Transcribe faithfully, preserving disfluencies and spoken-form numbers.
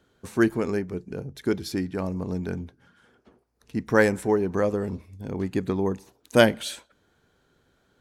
frequently, but uh, it's good to see John and Melinda, and keep praying for you, brother, and uh, we give the Lord thanks